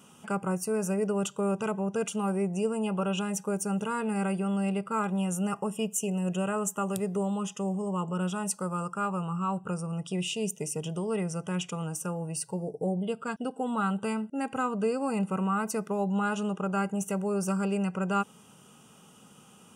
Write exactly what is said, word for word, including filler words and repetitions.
яка працює завідувачкою терапевтичного відділення Бережанської центральної районної лікарні. З неофіційних джерел стало відомо, що голова Бережанської ВЛК вимагав призовників шість тисяч доларів за те, що внесе у військовий облік документи, неправдиву інформацію про обмежену придатність або взагалі непридатність.